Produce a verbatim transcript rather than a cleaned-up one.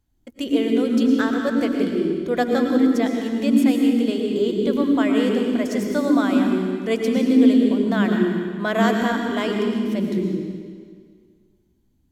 എഴുന്നൂറ്റി അറുപത്തെട്ടിൽ തുടക്കം കുറിച്ച ഇന്ത്യൻ സൈന്യത്തിലെ ഏറ്റവും പഴയതും പ്രശസ്തവുമായ റെജിമെന്റുകളിൽ ഒന്നാണ് മറാത്ത ലൈറ്റ് ഇൻഫൻട്രി.